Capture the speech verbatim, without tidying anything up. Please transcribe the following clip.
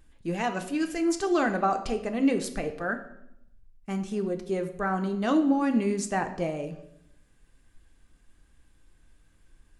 You have a few things to learn about taking a newspaper." And he would give Brownie no more news that day.